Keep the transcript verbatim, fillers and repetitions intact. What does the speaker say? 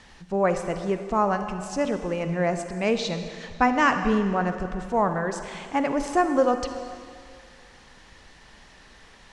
voice that he had fallen considerably in her estimation by not being one of the performers, and it was some little t-